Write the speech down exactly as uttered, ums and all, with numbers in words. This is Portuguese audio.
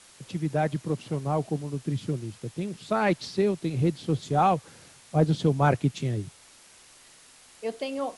atividade profissional como nutricionista? Tem um site seu, tem rede social, faz o seu marketing aí. Eu tenho